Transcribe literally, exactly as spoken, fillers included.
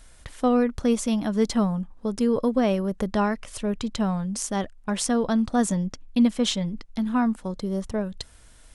Forward placing of the tone will do away with the dark, throaty tones that are so unpleasant, inefficient, and harmful to the throat.